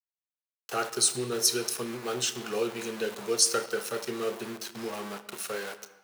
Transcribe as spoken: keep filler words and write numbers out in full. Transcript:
Tag des Monats wird von manchen Gläubigen der Geburtstag der Fatima bint Muhammad gefeiert.